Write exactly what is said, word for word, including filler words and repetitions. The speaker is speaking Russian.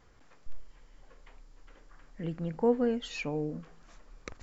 ледниковое шоу